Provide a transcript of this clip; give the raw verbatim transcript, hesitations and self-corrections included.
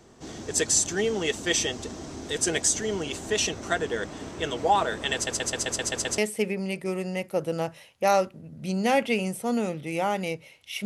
It's extremely efficient. It's an extremely efficient predator in the water, and it's it's it's it's it's it's, it's sevimli görünmek adına ya binlerce insan öldü yani. Şimdi